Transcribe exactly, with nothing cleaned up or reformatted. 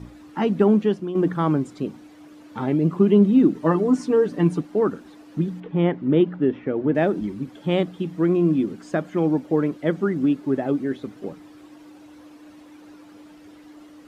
I don't just mean the Commons team. I'm including you, our listeners and supporters. We can't make this show without you. We can't keep bringing you exceptional reporting every week without your support.